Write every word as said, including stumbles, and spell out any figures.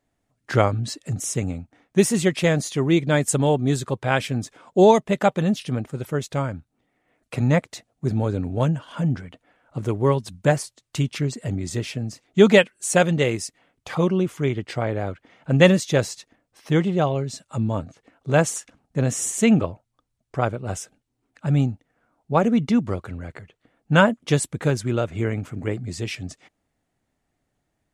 drums, and singing. This is your chance to reignite some old musical passions or pick up an instrument for the first time. Connect with more than one hundred of the world's best teachers and musicians. You'll get seven days totally free to try it out, and then it's just thirty dollars a month, less than a single private lesson. I mean, why do we do Broken Record? Not just because we love hearing from great musicians.